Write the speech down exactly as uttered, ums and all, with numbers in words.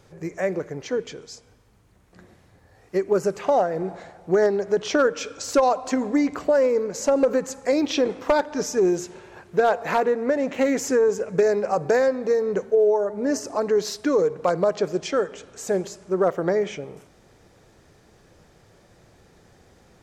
the Anglican churches. It was a time when the church sought to reclaim some of its ancient practices that had in many cases been abandoned or misunderstood by much of the church since the Reformation.